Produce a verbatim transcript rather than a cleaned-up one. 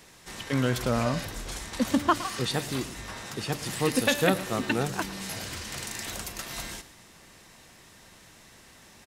Ich bin gleich da. Ich hab die, ich hab die voll zerstört gerade, ne?